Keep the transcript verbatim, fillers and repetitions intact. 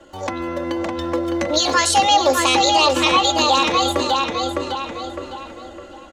میر هاشم موسوی در سال دیگر